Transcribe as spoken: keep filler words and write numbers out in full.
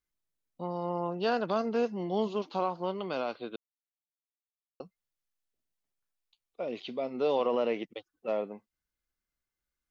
Aa, yani ben de Munzur taraflarını merak ediyorum. Belki ben de oralara gitmek isterdim.